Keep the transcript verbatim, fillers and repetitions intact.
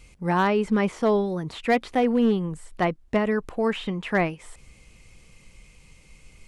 Rise, my soul, and stretch thy wings, thy better portion trace.